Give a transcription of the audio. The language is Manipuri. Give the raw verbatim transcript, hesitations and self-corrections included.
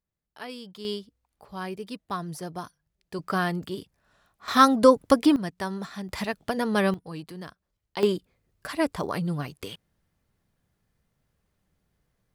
ꯑꯩꯒꯤ ꯈ꯭ꯋꯥꯏꯗꯒꯤ ꯄꯥꯝꯖꯕ ꯗꯨꯀꯥꯟꯒꯤ ꯍꯥꯡꯗꯣꯛꯄꯒꯤ ꯃꯇꯝ ꯍꯟꯊꯔꯛꯄꯅ ꯃꯔꯝ ꯑꯣꯏꯗꯨꯅ ꯑꯩ ꯈꯔ ꯊꯋꯥꯏ ꯅꯨꯡꯉꯥꯏꯇꯦ꯫